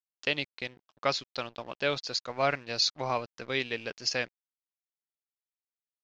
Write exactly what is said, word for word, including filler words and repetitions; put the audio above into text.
Denikin on kasutanud oma teostes ka Varnjas vohavate võilillede seemet.